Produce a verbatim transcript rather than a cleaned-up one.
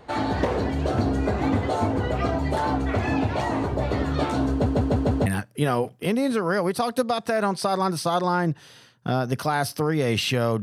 And, uh, you know, Indians are real. We talked about that on Sideline to Sideline, uh, the Class three A show.